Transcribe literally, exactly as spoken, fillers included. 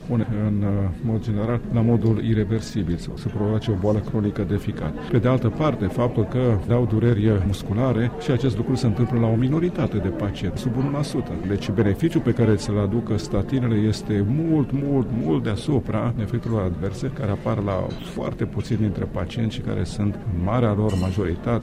Pune în mod general la modul ireversibil, să provoace o boală cronică de ficat. Pe de altă parte, faptul că dau dureri musculare și acest lucru se întâmplă la o minoritate de pacienți, sub unu la sută. Deci beneficiul pe care ți-l aducă statinele este mult, mult, mult deasupra efectelor adverse care apar la foarte puțini dintre pacienți și care sunt în marea lor majoritate